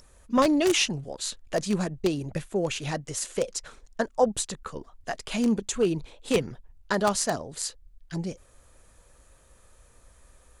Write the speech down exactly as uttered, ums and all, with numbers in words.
My notion was that you had been, before she had this fit, an obstacle that came between him and ourselves and it.